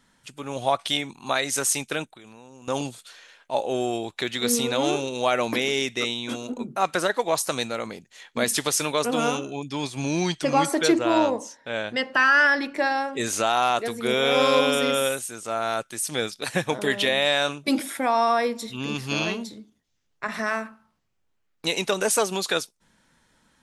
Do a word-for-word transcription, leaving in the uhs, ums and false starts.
tipo, num rock mais assim, tranquilo. Não, não- o, o que eu digo assim, Uhum. não o Iron Maiden, um, apesar que eu gosto também do Iron Maiden, mas tipo assim, não gosto de, Aham. um, um- de uns muito, Você muito gosta, tipo, pesados. É. Metallica, Exato, Guns N' Roses, Guns, exato, isso mesmo. O Pearl ah, Jam. Pink Floyd, Pink Uhum. Floyd, Ahá. E- Então, dessas músicas